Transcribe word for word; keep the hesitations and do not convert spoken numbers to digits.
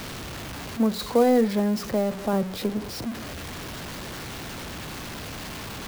мужское женское падчерица